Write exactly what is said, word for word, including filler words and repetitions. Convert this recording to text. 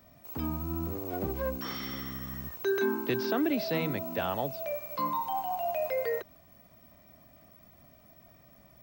Did somebody say McDonald's?